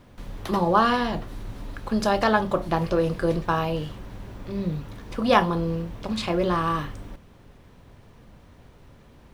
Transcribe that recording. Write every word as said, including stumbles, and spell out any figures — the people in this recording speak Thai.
หมอว่าคุณจอยกำลังกดดันตัวเองเกินไปอืมทุกอย่างมันต้องใช้เวลา